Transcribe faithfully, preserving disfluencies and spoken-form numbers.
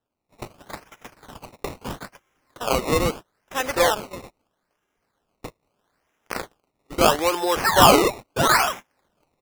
Oh, good. Time to go. We got one more spot.